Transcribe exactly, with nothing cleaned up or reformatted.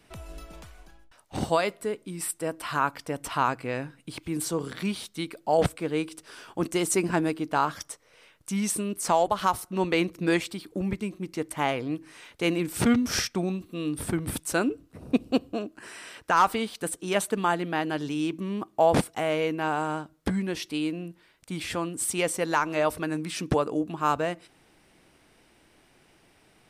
Heute ist der Tag der Tage. Ich bin so richtig aufgeregt und deswegen haben wir gedacht, diesen zauberhaften Moment möchte ich unbedingt mit dir teilen, denn in fünf Stunden fünfzehn darf ich das erste Mal in meinem Leben auf einer Bühne stehen, die ich schon sehr, sehr lange auf meinem Vision Board oben habe.